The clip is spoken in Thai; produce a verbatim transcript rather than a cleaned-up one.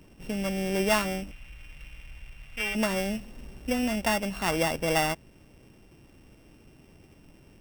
ถึงวันนี้หรือยังรู้ไหมเรื่องนั้นกลายเป็นข่าวใหญ่ไปแล้ว